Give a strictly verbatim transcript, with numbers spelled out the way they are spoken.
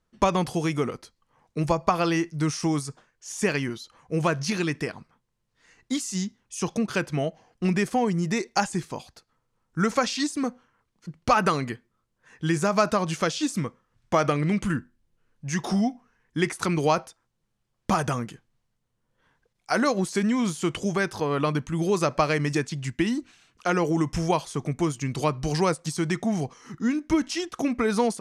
Pas d'intro rigolote. On va parler de choses sérieuses. On va dire les termes. Ici, sur Concrètement, on défend une idée assez forte. Le fascisme, pas dingue. Les avatars du fascisme, pas dingue non plus. Du coup, l'extrême droite, pas dingue. À l'heure où CNews se trouve être l'un des plus gros appareils médiatiques du pays, à l'heure où le pouvoir se compose d'une droite bourgeoise qui se découvre une petite complaisance